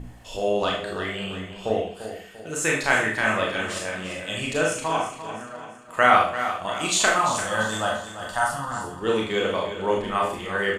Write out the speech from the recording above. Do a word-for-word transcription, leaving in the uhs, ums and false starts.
whole like green Hulk. At the same time, you're kind of like understanding it, and he does talk. Crowd. Uh, each time I was there, they like, like cast members were really good about roping off the area